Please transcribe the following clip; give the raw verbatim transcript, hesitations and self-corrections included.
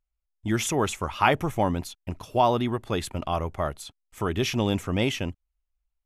your source for high performance and quality replacement auto parts. For additional information,